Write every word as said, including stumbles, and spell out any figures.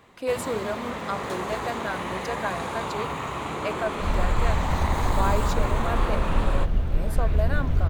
खेल सोयरो म्हूण आपयल्ल्या त्या नामनेच्या गायकाचेर एका विद्यार्थ्यान वायट शेरे मारले हें सोबलें ना आमकां.